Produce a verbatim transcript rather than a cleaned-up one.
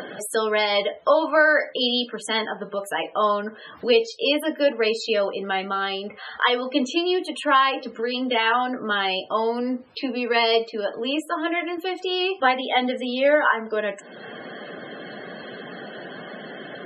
I still read over eighty percent of the books I own, which is a good ratio in my mind. I will continue to try to bring down my own to be read to at least one hundred fifty. By the end of the year, I'm going to